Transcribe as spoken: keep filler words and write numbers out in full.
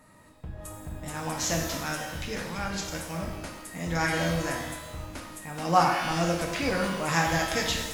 And I want to send it to my other computer. Well, I'll just click one and drag it over there. And voila, my other computer will have that picture.